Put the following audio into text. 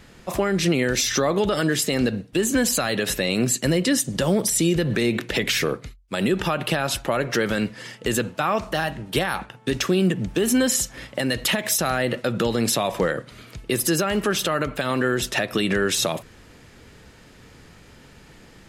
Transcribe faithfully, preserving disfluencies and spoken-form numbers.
Software engineers struggle to understand the business side of things, and they just don't see the big picture. My new podcast, Product Driven, is about that gap between business and the tech side of building software. It's designed for startup founders, tech leaders, software